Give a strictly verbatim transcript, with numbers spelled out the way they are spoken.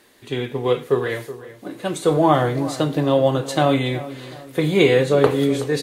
Do the work for real. When it comes to wiring, there's something I want to tell you. For years I've used this